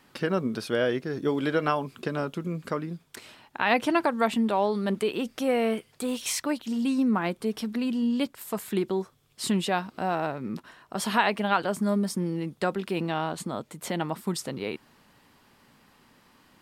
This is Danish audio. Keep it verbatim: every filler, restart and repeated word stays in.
kender den desværre ikke. Jo, lidt af navn. Kender du den, Karoline? Ej, jeg kender godt Russian Doll, men det er ikke, det er sgu ikke lige mig. Det kan blive lidt for flippet, synes jeg. Um, og så har jeg generelt også noget med sådan en dobbeltgænger og sådan noget. Det tænder mig fuldstændig af.